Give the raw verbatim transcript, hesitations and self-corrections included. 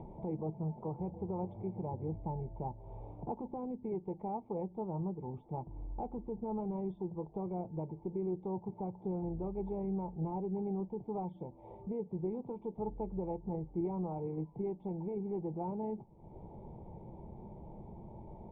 To i bosansko-hercegovačkih radio stanica. Ako sami pijete kafu, eto vama društva. Ako ste s nama najviše zbog toga da biste bili u toku s aktuelnim događajima, naredne minute su vaše. Vijesti za jutro četvrtak, devetnaesti januar ili siječanj dvije hiljade dvanaeste.